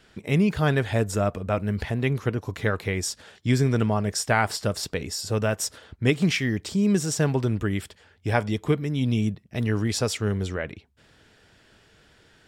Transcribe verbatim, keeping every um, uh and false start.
any kind of heads up about an impending critical care case using the mnemonic staff stuff space. So that's making sure your team is assembled and briefed, you have the equipment you need, and your recess room is ready.